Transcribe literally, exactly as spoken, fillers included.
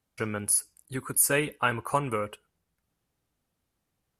You could say I'm a convert.